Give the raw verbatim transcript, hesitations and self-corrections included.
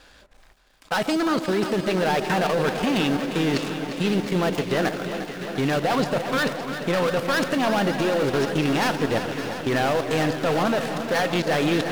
I think the most recent thing that I kind of overcame is eating too much at dinner. You know, that was the first, you know, the first thing I wanted to deal with was eating after dinner, you know, and so one of the strategies I used